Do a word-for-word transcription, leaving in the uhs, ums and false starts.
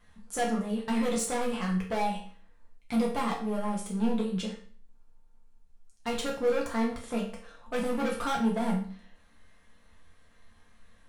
Suddenly I heard a staghound bay, and at that realized a new danger. I took little time to think, or they would have caught me then.